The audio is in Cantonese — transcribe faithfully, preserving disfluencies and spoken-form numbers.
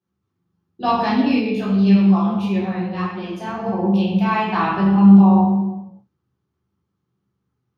落緊雨仲要趕住去鴨脷洲好景街打乒乓波